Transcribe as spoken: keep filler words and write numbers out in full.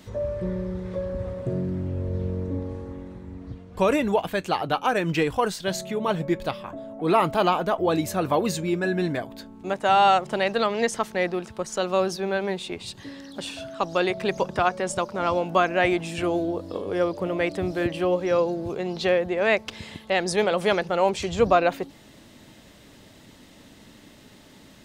Corinne waqfet l-għaqda R M J Horse Rescue mal-ħbieb tagħha u lan tal-għaqda huwa li salvaw iż-żwiemel mill-mewt. Meta ngħidilhom nies ħafna jgħidu li tipo salvaw iż-żwiemel minn xiex għax ħabba li klieb qtates dawk narawhom barra jiġru jew ikunu mejtin bil-ġuħ jew inġedi jew hekk. Żwiemel ovvjament ma narawhomx jiġru barra fit